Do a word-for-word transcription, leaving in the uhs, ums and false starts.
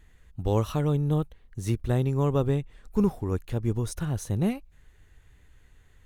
বৰ্ষাৰণ্যত jeep লাইনিংৰ বাবে কোনো সুৰক্ষা ব্যৱস্থা আছেনে?